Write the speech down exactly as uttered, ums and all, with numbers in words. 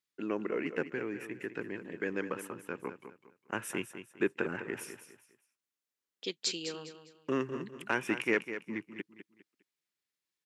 el nombre ahorita, pero dicen que también ahí venden bastante ropa. Así, de trajes. Qué chido. Ujú. Así que mi